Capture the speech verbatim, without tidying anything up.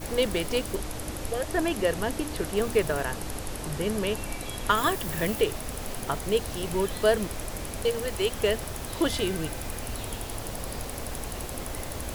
اپنے بیٹے کو موسم گرما کی چھٹیوں کے دوران دن میں آٹھ گھنٹے اپنے کی بورڈ پر ہوئے دیکھ کر خوشی ہوئی۔